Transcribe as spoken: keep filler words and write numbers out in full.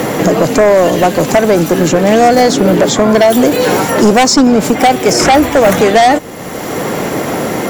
Costó, va a costar veinte millones de dólares, una inversión grande, y va a significar que Salto va a quedar